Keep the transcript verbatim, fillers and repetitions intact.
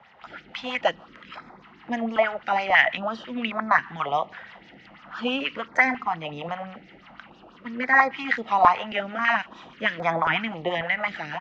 พี่แต่มันเร็วไปอะเองว่าช่วงนี้มันหนักหมดแล้วเฮ้ยแล้วแจ้งก่อนอย่างนี้มันมันไม่ได้พี่คือภาระเองเยอะมากอย่างอย่างน้อยหนึ่งเดือนได้ไหมคะ